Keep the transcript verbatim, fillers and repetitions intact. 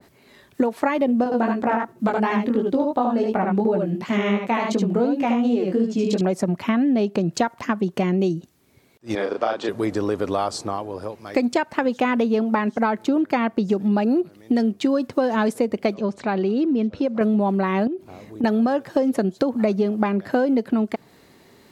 លោក Frydenberg បានប្រាប់បណ្ដាញទូរទស្សន៍ប៉ុស្តិ៍លេខnineថាការជំរុញការងារគឺជាចំណុចសំខាន់នៃកញ្ចប់ថវិកានេះYou know, the budget we delivered last night will help make កញ្ចប់ថវិកាដែលយើងបានផ្ដល់ជូនកាលពីយប់មិញនឹងជួយធ្វើឲ្យសេដ្ឋកិច្ចអូស្ត្រាលីមានភាពរឹងមាំឡើងនិងមើលឃើញសន្ទុះដែលយើងបានឃើញនៅក្នុង